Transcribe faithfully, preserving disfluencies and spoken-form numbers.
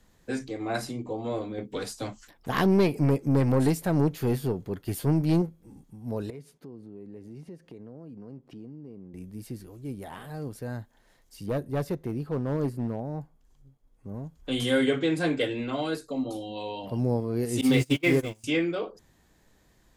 Es que más incómodo me he puesto. Ah, me, me, me molesta mucho eso, porque son bien molestos, güey. Les dices que no y no entienden. Y dices, oye, ya, o sea, si ya, ya se te dijo no, es no, ¿no? Y yo, yo piensan que el no es como, Como eh, si me sí sigues quiero. diciendo,